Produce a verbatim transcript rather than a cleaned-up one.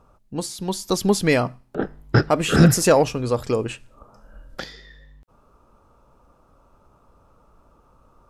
Muss, muss, das muss mehr. Habe ich letztes Jahr auch schon gesagt, glaube ich.